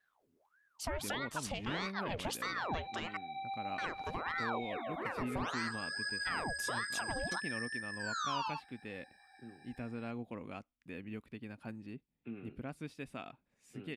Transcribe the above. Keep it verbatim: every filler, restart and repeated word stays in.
でも多分じゅうえんぐらいまでだからこうロキシーズンツー今出てさ、なんか初期のロキのあの若々しくていたずら心があって魅力的な感じにプラスしてさ、すげ